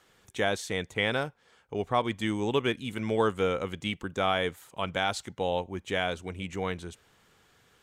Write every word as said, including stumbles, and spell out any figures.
Jazz Santana. We'll probably do a little bit even more of a, of a deeper dive on basketball with Jazz when he joins us.